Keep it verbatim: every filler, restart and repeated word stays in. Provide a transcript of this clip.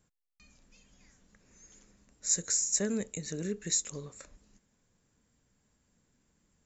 секс сцены из игры престолов